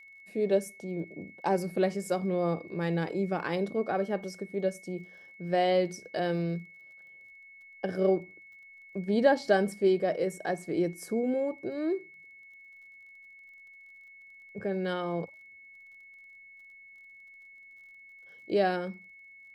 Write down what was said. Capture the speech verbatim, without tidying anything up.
Gefühl, dass die also, vielleicht ist es auch nur mein naiver Eindruck, aber ich habe das Gefühl, dass die Welt, ähm, ro widerstandsfähiger ist, als wir ihr zumuten. Genau. Ja.